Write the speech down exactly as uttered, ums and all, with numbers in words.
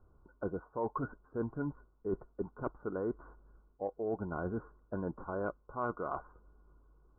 As a focus sentence, it encapsulates or organizes an entire paragraph.